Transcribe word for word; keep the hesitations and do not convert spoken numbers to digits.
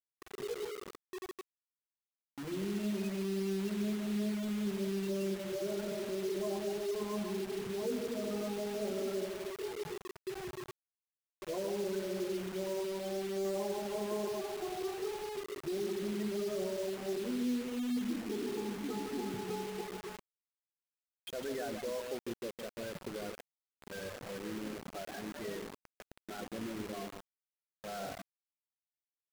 شب یلدا خوبی داشت آقای پولاد آقایون فرهنگ مردم ایران و